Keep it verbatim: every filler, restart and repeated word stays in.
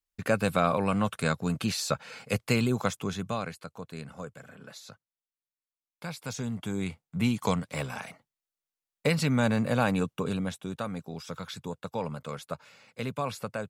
Se kätevää olla notkea kuin kissa, ettei liukastuisi baarista kotiin hoiperrellessa. Tästä syntyi viikon eläin. Ensimmäinen eläinjuttu ilmestyi tammikuussa kaksituhattakolmetoista, eli palsta täytti